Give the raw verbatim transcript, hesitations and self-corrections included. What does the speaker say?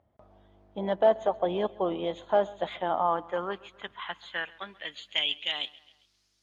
Инапаҵаҟа иҟоу, иазхазҵахьоу ауадалықь ҭыԥҳацәа рҟынтә аӡә дааигааит.